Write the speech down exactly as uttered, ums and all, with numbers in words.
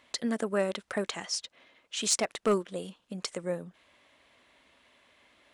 another word of protest, she stepped boldly into the room.